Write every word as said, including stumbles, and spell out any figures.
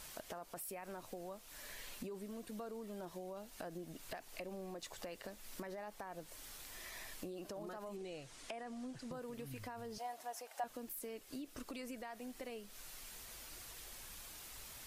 estava a passear na rua e ouvi muito barulho na rua. Era uma discoteca, mas era à tarde. E então eu tava, era muito barulho, eu ficava, gente, mas o que é que está a acontecer? E por curiosidade entrei.